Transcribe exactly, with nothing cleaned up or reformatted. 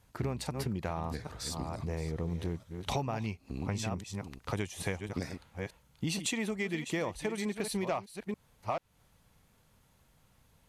그런 차트입니다. 네, 그렇습니다. 아, 네, 여러분들 더 많이 관심 음. 가져주세요. 네. 이십칠 위 소개해드릴게요. 새로 진입했습니다.